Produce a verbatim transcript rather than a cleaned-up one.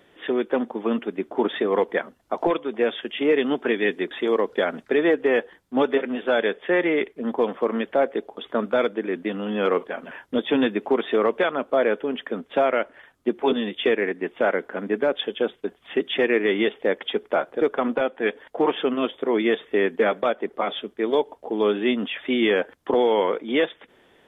Să uităm cuvântul de curs european. Acordul de asociere nu prevede curs european, prevede modernizarea țării în conformitate cu standardele din Uniunea Europeană. Noțiunea de curs european apare atunci când țara depune cerere de țară candidat și această cerere este acceptată. Deocamdată cursul nostru este de a bate pasul pe loc cu lozinci fie pro-est,